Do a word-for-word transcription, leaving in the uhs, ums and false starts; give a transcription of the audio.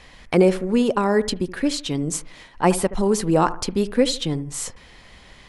And if we are to be Christians, I suppose we ought to be Christians.